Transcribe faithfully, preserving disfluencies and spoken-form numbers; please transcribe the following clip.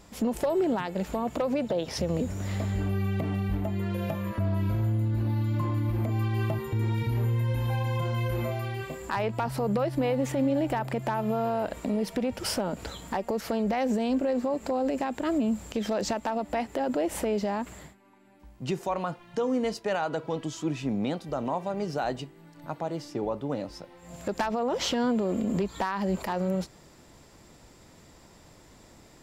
Não foi um milagre, foi uma providência mesmo. Aí ele passou dois meses sem me ligar, porque estava no Espírito Santo. Aí quando foi em dezembro, ele voltou a ligar para mim, que já estava perto de adoecer já. De forma tão inesperada quanto o surgimento da nova amizade, apareceu a doença. Eu estava lanchando de tarde em casa.